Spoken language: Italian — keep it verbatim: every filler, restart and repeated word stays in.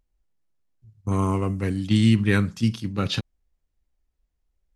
No, vabbè, libri antichi, bacia-